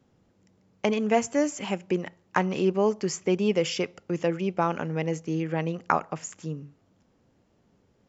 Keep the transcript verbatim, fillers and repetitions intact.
and investors have been unable to steady the ship with a rebound on Wednesday running out of steam